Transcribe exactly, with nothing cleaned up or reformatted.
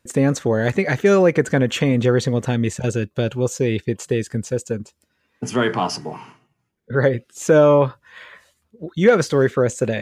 it stands for. I think I feel like it's going to change every single time he says it, but we'll see if it stays consistent. It's very possible. Right. So you have a story for us today.